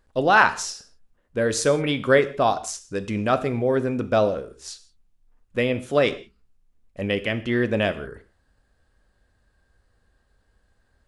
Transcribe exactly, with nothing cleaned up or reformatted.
Alas, there are so many great thoughts that do nothing more than the bellows. They inflate and make emptier than ever.